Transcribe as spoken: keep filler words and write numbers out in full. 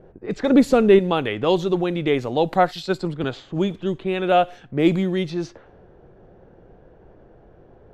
it's going to be Sunday and Monday. Those are the windy days. A low pressure system is going to sweep through Canada, maybe reaches